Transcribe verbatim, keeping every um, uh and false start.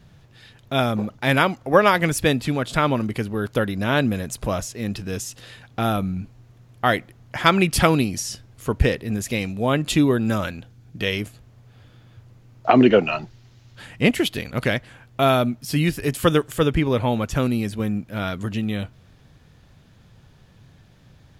Um, and I'm we're not going to spend too much time on them because we're thirty-nine minutes plus into this. Um, all right, how many Tonys for Pitt in this game? One, two, or none, Dave? I'm going to go none. Interesting. Okay. Um, so you th- it's for the for the people at home. A Tony is when uh, Virginia